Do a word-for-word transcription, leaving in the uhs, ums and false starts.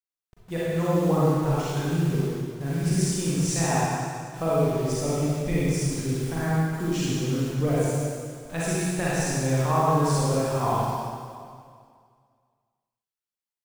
Yet no one touched the needle, and Missus King sat, hurriedly studying things into the fan cushion of her breast, as if testing the hardness of her heart.